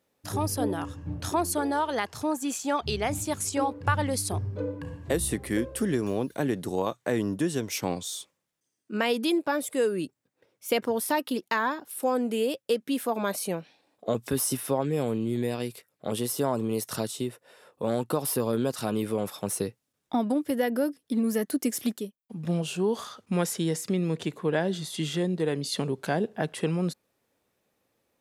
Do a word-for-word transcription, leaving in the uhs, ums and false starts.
Tronçonneur. Tronçonneur, la transition et l'insertion par le son. Est-ce que tout le monde a le droit à une deuxième chance? Maïdine pense que oui. C'est pour ça qu'il a fondé Epiformation. On peut s'y former en numérique, en gestion administrative, ou encore se remettre à niveau en français. En bon pédagogue, il nous a tout expliqué. Bonjour, moi c'est Yasmine Mokekola, je suis jeune de la mission locale. Actuellement, nous